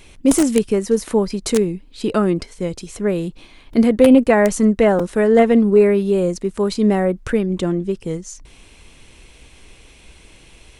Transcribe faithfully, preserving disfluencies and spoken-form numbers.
Missus Vickers was forty-two, she owned thirty-three, and had been a garrison belle for eleven weary years before she married prim John Vickers.